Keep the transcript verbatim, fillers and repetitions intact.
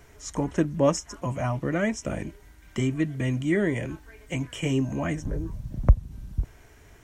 sculpted busts of Albert Einstein, David Ben-Gurion, and Chaim Weizmann.